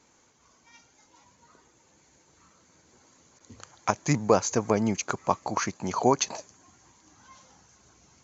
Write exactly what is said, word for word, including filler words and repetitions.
а ты баста вонючка покушать не хочет